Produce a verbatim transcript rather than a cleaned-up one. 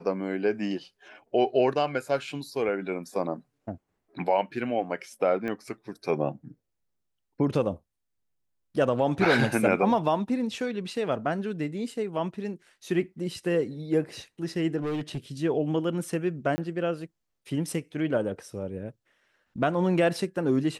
adam öyle değil. O, oradan mesela şunu sorabilirim sana. Heh. Vampir mi olmak isterdin yoksa kurt adam mı? Kurt adam. Ya da vampir olmak isterdim. Neden? Ama vampirin şöyle bir şey var. Bence o dediğin şey, vampirin sürekli işte yakışıklı şeydir, böyle çekici olmalarının sebebi bence birazcık film sektörüyle alakası var ya. Ben onun gerçekten öyle